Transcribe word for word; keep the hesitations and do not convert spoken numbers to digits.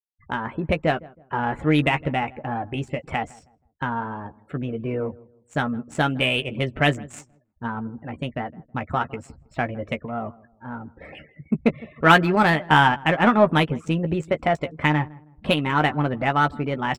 Uh, he picked up uh, three back-to-back uh, BASEFIT tests uh, for me to do some someday in his presence. Um, and I think that my clock is starting to tick low. Um, Ron, do you want to, uh, I, I don't know if Mike has seen the BASEFIT test. It kind of came out at one of the DevOps we did last